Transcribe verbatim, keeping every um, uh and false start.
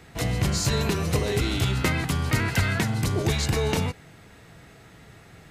Sing and play.